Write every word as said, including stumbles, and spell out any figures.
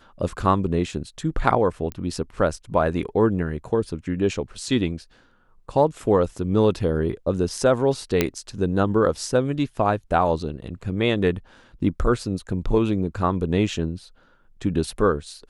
of combinations too powerful to be suppressed by the ordinary course of judicial proceedings, called forth the military of the several states to the number of seventy-five thousand and commanded the persons composing the combinations to disperse,